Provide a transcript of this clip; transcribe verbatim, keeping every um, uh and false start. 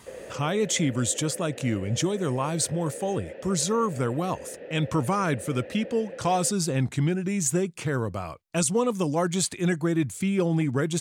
High achievers just like you enjoy their lives more fully, preserve their wealth, and provide for the people, causes, and communities they care about. As one of the largest integrated fee-only registered